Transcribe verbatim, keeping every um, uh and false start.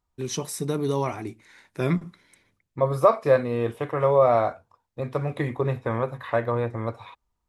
الشخص ده بيدور عليه. فاهم؟ ما بالظبط، يعني الفكرة اللي هو انت ممكن يكون اهتماماتك حاجة وهي اهتماماتها حاجة.